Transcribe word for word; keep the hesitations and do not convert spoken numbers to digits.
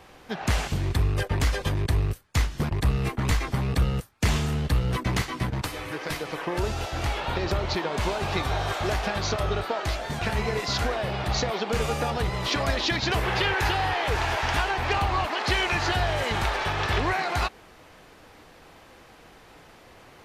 Defender for Crawley. Here's Otino breaking, left-hand side of the box. Can he get it square? Sells a bit of a dummy. Surely a shooting opportunity! And a goal opportunity!